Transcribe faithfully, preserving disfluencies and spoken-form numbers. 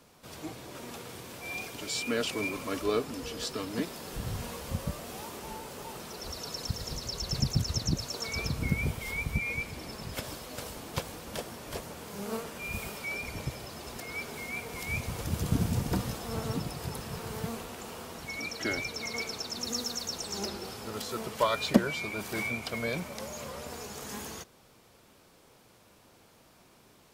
Just smashed one with my glove and she stung me. Okay. I'm going to set the box here so that they can come in.